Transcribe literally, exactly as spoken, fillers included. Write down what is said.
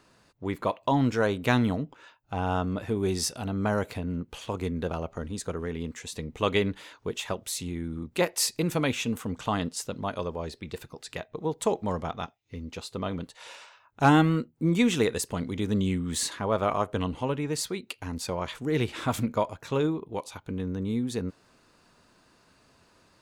We've got Andre Gagnon, um, who is an American plugin developer, and he's got a really interesting plugin which helps you get information from clients that might otherwise be difficult to get. But we'll talk more about that in just a moment. Um, usually at this point we do the news. However, I've been on holiday this week, and so I really haven't got a clue what's happened in the news in